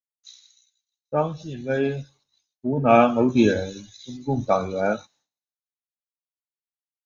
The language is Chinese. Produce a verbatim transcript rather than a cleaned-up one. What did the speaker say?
张信威，湖南某点，中共党员。